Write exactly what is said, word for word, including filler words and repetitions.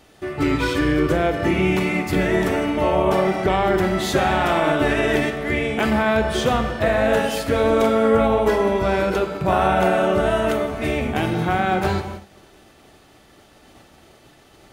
We should have eaten more garden salad green and had some escarole and a pile of beans and had an